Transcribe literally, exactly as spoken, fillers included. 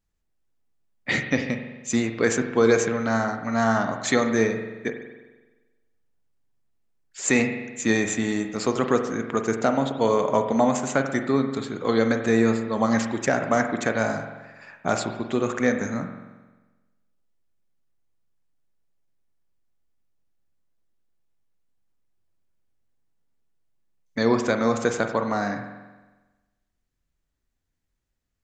Sí, pues podría ser una, una opción de, de- sí, si, si nosotros prote- protestamos o, o tomamos esa actitud, entonces obviamente ellos no van a escuchar, van a escuchar a, a sus futuros clientes, ¿no? Me gusta, me gusta esa forma